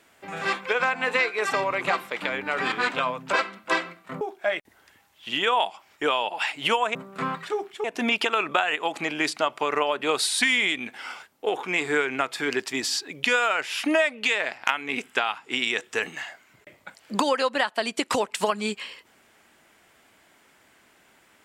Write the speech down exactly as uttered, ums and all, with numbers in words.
Vid Vännetegen står en kaffekö när du är klar. Oh, hej. Ja, ja, jag heter Mikael Ullberg och ni lyssnar på Radio Syn. Och ni hör naturligtvis görsnägge Anita i etern. Går det att berätta lite kort vad ni